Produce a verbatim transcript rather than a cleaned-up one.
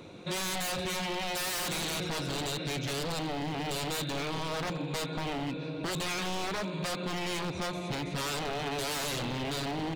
لخزنة جهنم ادعوا ربكم ادعوا ربكم يخفف عنا يوما